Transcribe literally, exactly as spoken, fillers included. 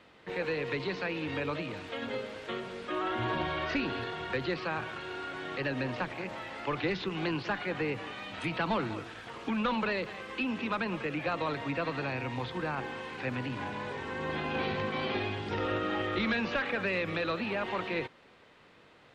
De belleza y melodía. Sí, belleza en el mensaje, porque es un mensaje de Vitamol, un nombre íntimamente ligado al cuidado de la hermosura femenina. Y mensaje de melodía porque